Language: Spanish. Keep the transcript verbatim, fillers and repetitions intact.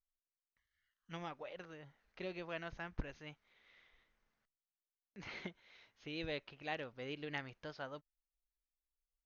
No me acuerdo. Creo que fue no Sam, pero sí. Sí, pero es que claro, pedirle un amistoso a dos.